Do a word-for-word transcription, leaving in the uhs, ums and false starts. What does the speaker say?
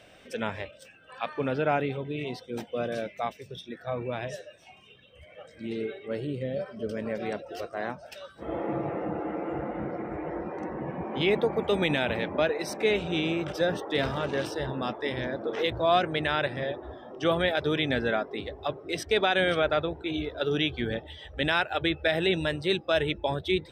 इतना है। आपको नज़र आ रही होगी इसके ऊपर काफ़ी कुछ लिखा हुआ है। ये वही है जो मैंने अभी आपको बताया। ये तो कुतुब मीनार है, पर इसके ही जस्ट यहाँ जैसे हम आते हैं तो एक और मीनार है जो हमें अधूरी नज़र आती है। अब इसके बारे में बता दूं कि ये अधूरी क्यों है। मीनार अभी पहली मंजिल पर ही पहुंची थी